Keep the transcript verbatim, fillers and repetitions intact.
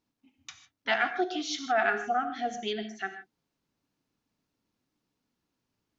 The application by Aslam has been accepted.